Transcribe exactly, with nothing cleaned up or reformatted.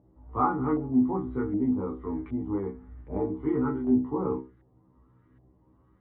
five hundred forty-seven meters from Kitwe and three hundred twelve